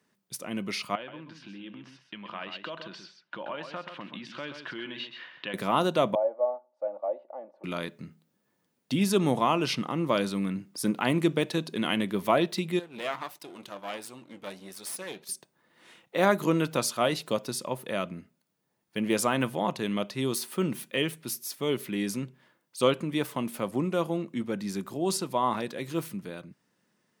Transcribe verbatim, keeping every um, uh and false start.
ist eine Beschreibung des Lebens im Reich Gottes, geäußert von Israels König, der gerade dabei war, sein Reich einzuleiten. Diese moralischen Anweisungen sind eingebettet in eine gewaltige, lehrhafte Unterweisung über Jesus selbst. Er gründet das Reich Gottes auf Erden. Wenn wir seine Worte in Matthäus fünf, elf bis zwölf lesen, sollten wir von Verwunderung über diese große Wahrheit ergriffen werden.